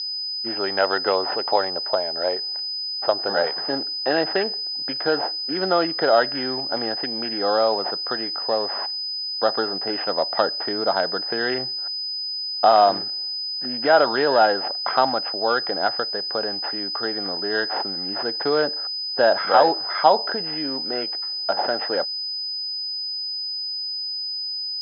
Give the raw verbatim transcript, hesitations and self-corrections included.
usually never goes according to plan, right? Something. Right. And and I think because even though you could argue, I mean, I think Meteoro was a pretty close representation of a part two to hybrid theory. Um, mm. You got to realize how much work and effort they put into creating the lyrics and the music to it. That how right. how could you make essentially a